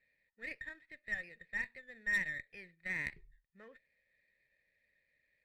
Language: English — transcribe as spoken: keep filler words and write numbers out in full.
When it comes to failure, the fact of the matter is that most